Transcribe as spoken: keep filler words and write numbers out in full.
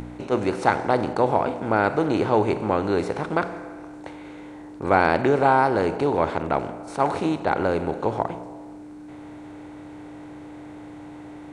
Tôi viết sẵn ra những câu hỏi mà tôi nghĩ hầu hết mọi người sẽ thắc mắc và đưa ra lời kêu gọi hành động sau khi trả lời một câu hỏi.